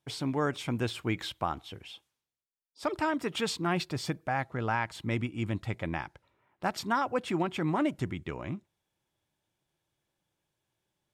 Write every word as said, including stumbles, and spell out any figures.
some words from this week's sponsors. Sometimes it's just nice to sit back, relax, maybe even take a nap. That's not what you want your money to be doing.